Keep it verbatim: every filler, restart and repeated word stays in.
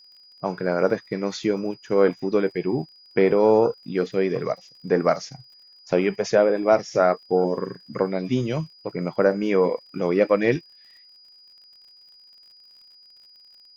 aunque la verdad es que no sigo mucho el fútbol de Perú, pero yo soy del Barça, del Barça. O sea, yo empecé a ver el Barça por Ronaldinho, porque mi mejor amigo lo veía con él.